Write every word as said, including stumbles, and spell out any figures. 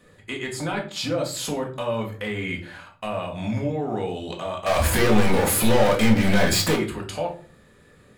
It's not just sort of a uh, moral uh, uh, failing or flaw in the United States. We're talking